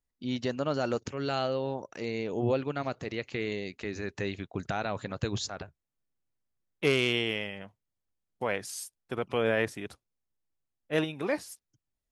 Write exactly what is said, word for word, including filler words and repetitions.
Y yéndonos al otro lado, eh, ¿hubo alguna materia que, que se te dificultara o que no te gustara? Eh, pues, ¿qué te podría decir? El inglés.